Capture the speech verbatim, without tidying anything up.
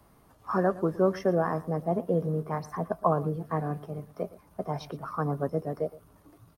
حالا بزرگ شد و از نظر علمی در سطح عالی قرار گرفته و تشکیل خانواده داده.